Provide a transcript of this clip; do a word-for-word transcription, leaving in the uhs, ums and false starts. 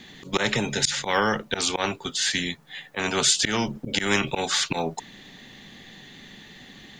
blackened as far as one could see, and it was still giving off smoke.